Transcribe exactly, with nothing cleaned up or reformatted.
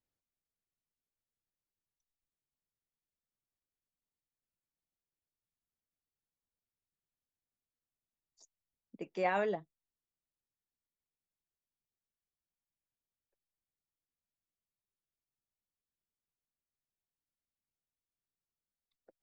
¿De qué habla?